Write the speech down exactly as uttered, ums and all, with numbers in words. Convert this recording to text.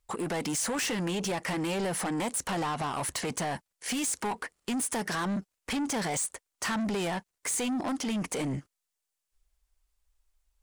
über die Social-Media-Kanäle von Netzpalava auf Twitter, Facebook, Instagram, Pinterest, Tumblr, Xing und LinkedIn.